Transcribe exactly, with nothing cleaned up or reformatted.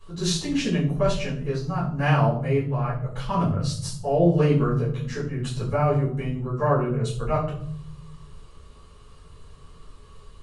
The distinction in question is not now made by economists, all labor that contributes to value being regarded as productive.